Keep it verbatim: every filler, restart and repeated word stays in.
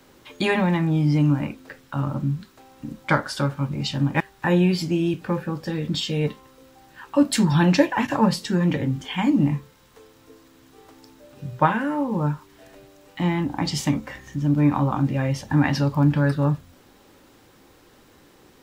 Even when I'm using like um, drugstore foundation, like I use the Pro Filter in shade, oh, two hundred? I thought it was two hundred ten. Wow. And I just think since I'm going all out on the eyes, I might as well contour as well.